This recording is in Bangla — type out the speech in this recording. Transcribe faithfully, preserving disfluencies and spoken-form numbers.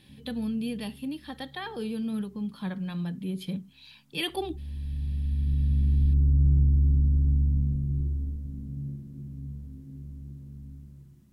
এটা মন দিয়ে দেখেনি খাতাটা, ওই জন্য ওরকম খারাপ নাম্বার দিয়েছে। এরকম